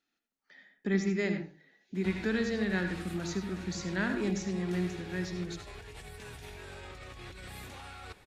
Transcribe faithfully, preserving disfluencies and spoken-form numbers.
President, Directora General de Formació Professional i Ensenyaments de Règim Especial.